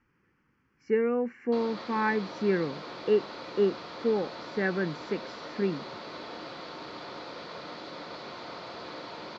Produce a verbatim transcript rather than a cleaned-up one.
zero four five zero, eight eight four seven six three.